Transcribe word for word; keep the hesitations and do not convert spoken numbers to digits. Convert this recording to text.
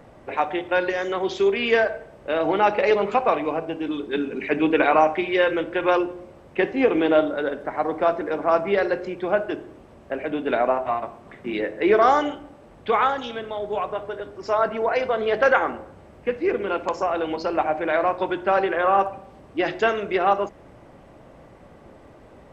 الحقيقة لأنه سوريا هناك أيضا خطر يهدد الحدود العراقية من قبل كثير من التحركات الإرهابية التي تهدد الحدود العراقية. إيران تعاني من موضوع الضغط الاقتصادي، وأيضا هي تدعم كثير من الفصائل المسلحة في العراق، وبالتالي العراق يهتم بهذا